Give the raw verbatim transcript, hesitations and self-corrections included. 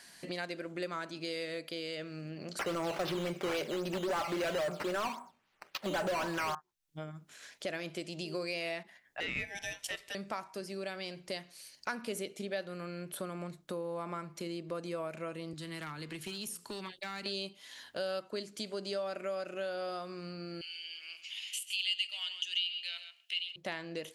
determinate problematiche che mh, sono facilmente individuabili ad oggi, no? Da donna. Uh, chiaramente ti dico che ha un certo impatto sicuramente, anche se ti ripeto non sono molto amante dei body horror in generale, preferisco magari uh, quel tipo di horror um, stile The Conjuring, per intenderci.